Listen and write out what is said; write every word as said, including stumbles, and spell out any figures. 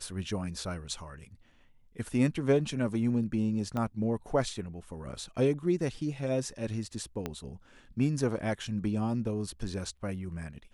rejoined Cyrus Harding. If the intervention of a human being is not more questionable for us, I agree that he has at his disposal means of action beyond those possessed by humanity.